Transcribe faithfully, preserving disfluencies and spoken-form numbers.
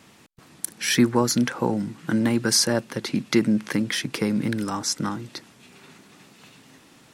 She wasn't home. A neighbor said that he didn't think she came in last night.